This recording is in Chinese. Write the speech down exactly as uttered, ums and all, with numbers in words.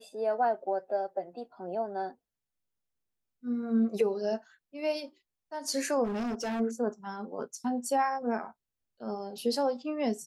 些外国的本地朋友呢？嗯，有的，因为但其实我没有加入社团，我参加了呃学校的音乐节，